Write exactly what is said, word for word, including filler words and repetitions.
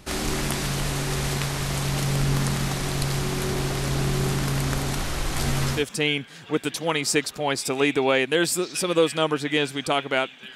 fifteen with the twenty-six points to lead the way. And there's some of those numbers, again, as we talk about